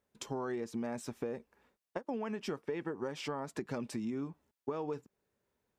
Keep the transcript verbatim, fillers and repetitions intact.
notorious Mass Effect. Ever wanted your favorite restaurants to come to you? Well, with